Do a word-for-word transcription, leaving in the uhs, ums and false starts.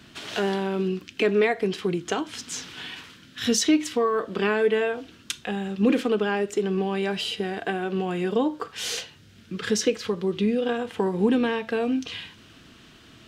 Um, kenmerkend voor die taft. Geschikt voor bruiden. Uh, moeder van de bruid in een mooi jasje, uh, een mooie rok. Geschikt voor borduren, voor hoeden maken.